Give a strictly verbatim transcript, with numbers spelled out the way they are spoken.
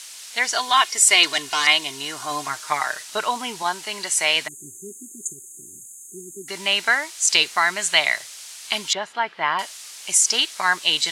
There's a lot to say when buying a new home or car, but only one thing to say that can keep you protected. Like a good neighbor, State Farm is there. And just like that, a State Farm agent